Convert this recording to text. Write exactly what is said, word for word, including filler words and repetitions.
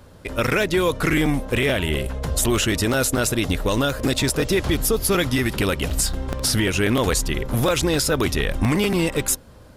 Радио Крым Реалии. Слушайте нас на средних волнах на частоте пятьсот сорок девять килогерц. Свежие новости, важные события, мнение экспертов.